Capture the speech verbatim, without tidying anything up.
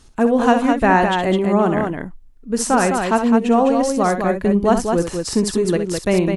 I will have your badge and your honor. Besides, having the jolliest lark I've been blessed with since we licked Spain.